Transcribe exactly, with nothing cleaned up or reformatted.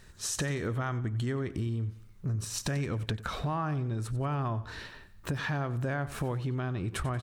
state of ambiguity and state of decline as well, to have therefore humanity try